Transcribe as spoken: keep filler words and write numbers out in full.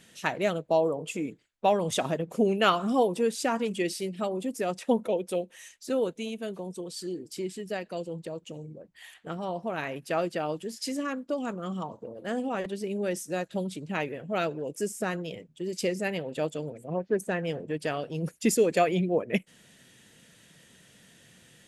海量的包容去包容小孩的哭闹，然后我就下定决心，好，我就只要教高中。所以我第一份工作是其实是在高中教中文，然后后来教一教，就是其实他们都还蛮好的，但是后来就是因为实在通勤太远，后来我这三年就是前三年我教中文，然后这三年我就教英，其实我教英文欸。